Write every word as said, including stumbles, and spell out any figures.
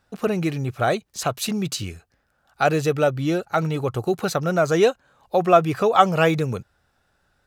फोरोंगिरिनिफ्राय साबसिन मिथियो आरो जेब्ला बियो आंनि गथ'खौ फोसाबनो नाजायो, अब्ला बिखौ आं रायदोंमोन।